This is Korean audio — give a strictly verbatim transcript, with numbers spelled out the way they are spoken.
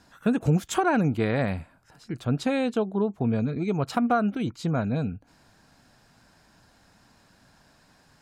그런데 공수처라는 게 사실 전체적으로 보면은 이게 뭐 찬반도 있지만은